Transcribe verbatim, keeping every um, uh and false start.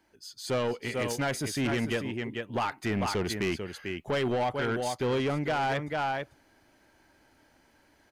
So, so it's nice to it's see nice him to get see him get locked in, locked so to speak. In, so to speak. Quay Walker, Quay Walker still a young guy. Young guy.